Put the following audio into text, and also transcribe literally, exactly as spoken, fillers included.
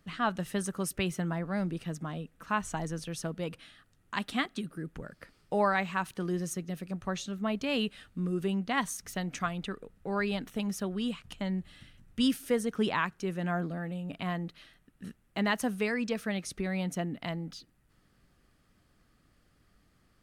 have the physical space in my room because my class sizes are so big, I can't do group work. Or I have to lose a significant portion of my day moving desks and trying to orient things so we can be physically active in our learning. And and that's a very different experience. And, and